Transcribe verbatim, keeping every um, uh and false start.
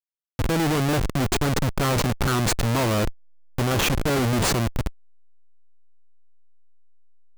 If anyone left me twenty thousand pounds tomorrow, then I should owe you something.